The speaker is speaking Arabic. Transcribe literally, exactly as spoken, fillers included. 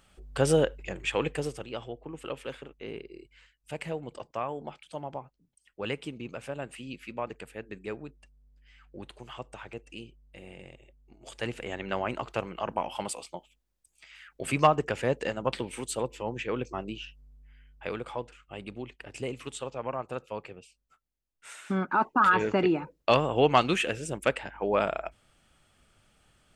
كذا يعني، مش هقول لك كذا طريقه، هو كله في الاول وفي الاخر آه، فاكهه ومتقطعه ومحطوطه مع بعض. ولكن بيبقى فعلا في في بعض الكافيهات بتجود وتكون حاطه حاجات ايه آه، مختلفه، يعني منوعين اكتر من اربع او خمس اصناف. وفي بعض الكافيهات انا بطلب الفروت سلطه، فهو مش هيقول لك ما عنديش، هيقول لك حاضر هيجيبوا لك، هتلاقي الفروت سلطه عباره عن ثلاث فواكه بس. مم، قطع على في في السريع. اه هو ما عندوش اساسا فاكهه، هو